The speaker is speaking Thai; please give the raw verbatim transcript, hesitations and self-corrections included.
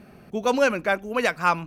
กูก็เมื่อยเหมือนกันกูไม่อยากทำ